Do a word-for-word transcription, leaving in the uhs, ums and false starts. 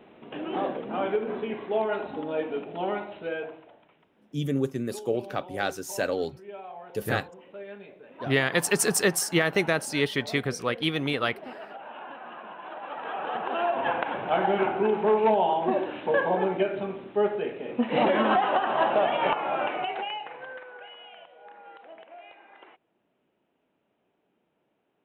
I didn't see Florence tonight, but Florence said... Even within this Gold Cup, he has a settled defense. Yeah, yeah it's, it's, it's, it's, yeah, I think that's the issue too, because like, even me, like... I'm going to prove her wrong, so come and get some birthday cake.